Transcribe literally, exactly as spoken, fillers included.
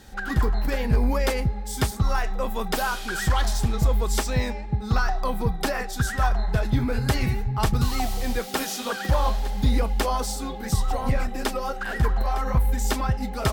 Put the pain away, just light over darkness, righteousness over sin, light over death, just like that you may live. I believe in the place of the Paul, the apostle. Be strong yeah. in the Lord and the power of His might. You gotta